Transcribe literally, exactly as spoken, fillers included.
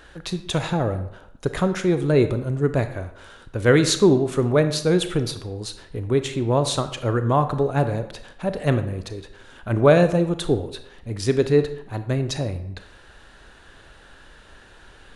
To, to Haran, the country of Laban and Rebekah, the very school from whence those principles, in which he was such a remarkable adept, had emanated, and where they were taught, exhibited, and maintained.